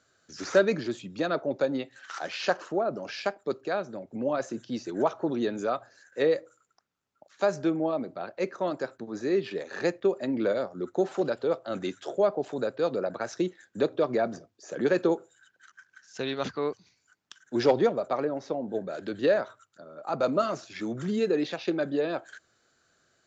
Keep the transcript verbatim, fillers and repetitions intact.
Vous savez que je suis bien accompagné à chaque fois, dans chaque podcast. Donc, moi, c'est qui? C'est Warco Brienza. Et en face de moi, mais par écran interposé, j'ai Reto Engler, le cofondateur, un des trois cofondateurs de la brasserie docteur Gabs. Salut Reto. Salut Marco. Aujourd'hui, on va parler ensemble bon, bah, de bière. Euh, ah bah mince, j'ai oublié d'aller chercher ma bière.